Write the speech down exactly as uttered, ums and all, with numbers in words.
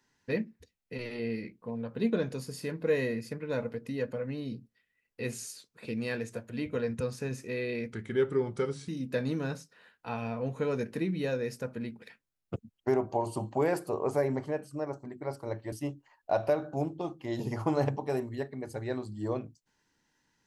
¿sí? Eh, con la película, entonces siempre, siempre la repetía. Para mí es genial esta película, entonces eh, Te quería preguntar si te animas a un juego de trivia de esta película. Pero por supuesto, o sea, imagínate, es una de las películas con la que yo sí, a tal punto que llegó una época de mi vida que me sabía los guiones.